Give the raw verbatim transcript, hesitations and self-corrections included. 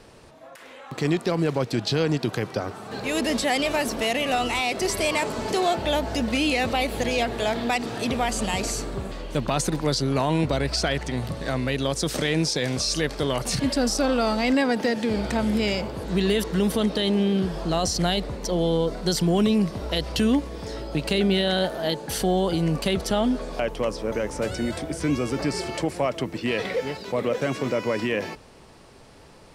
Can you tell me about your journey to Cape Town? You, the journey was very long. I had to stand up two o'clock to be here by three o'clock, but it was nice. The bus trip was long but exciting. I made lots of friends and slept a lot. It was so long. I never thought to come here. We left Bloemfontein last night or this morning at two. We came here at four in Cape Town. It was very exciting. It seems as it is too far to be here, but we're thankful that we're here.